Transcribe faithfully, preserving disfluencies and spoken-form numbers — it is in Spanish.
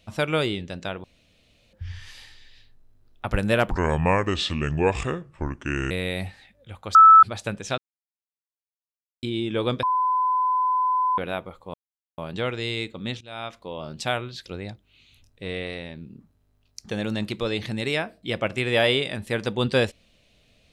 hacerlo e intentar aprender a programar ese lenguaje porque eh, los costes bastante altos. Y luego empecé, ¿verdad? Pues con, con Jordi, con Mislav, con Charles, creo día, eh, tener un equipo de ingeniería y a partir de ahí, en cierto punto, decir